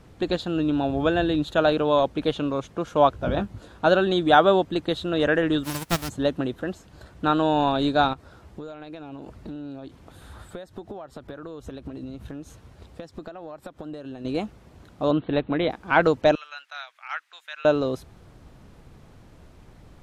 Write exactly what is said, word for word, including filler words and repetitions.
Application ನಿಮ್ಮ ಮೊಬೈಲ್ನಲ್ಲಿ install ಆಗಿರುವ ಅಪ್ಲಿಕೇಶನ್ ಅಷ್ಟು ಶೋ ಆಗ್ತವೆ. ಅದರಲ್ಲಿ ನೀವು ಯಾವ್ಯಾವ ಅಪ್ಲಿಕೇಶನ್ ಎರಡೆರಡು ಯೂಸ್ ಮಾಡಬೇಕು ಅದನ್ನು ಸೆಲೆಕ್ಟ್ ಮಾಡಿ ಫ್ರೆಂಡ್ಸ್. ನಾನು ಈಗ ಉದಾಹರಣೆಗೆ ನಾನು ಫೇಸ್ಬುಕ್ಕು ವಾಟ್ಸಪ್ ಎರಡೂ ಸೆಲೆಕ್ಟ್ ಮಾಡಿದ್ದೀನಿ ಫ್ರೆಂಡ್ಸ್. ಫೇಸ್ಬುಕ್ಕಲ್ಲ ವಾಟ್ಸಪ್ ಒಂದೇ ಇರಲಿ ನನಗೆ, ಅದೊಂದು ಸೆಲೆಕ್ಟ್ ಮಾಡಿ ಆ್ಯಡ್ ಪ್ಯಾರಲಲ್ ಅಂತ ಆ್ಯಡ್ ಟು ಪ್ಯಾರಲಲ್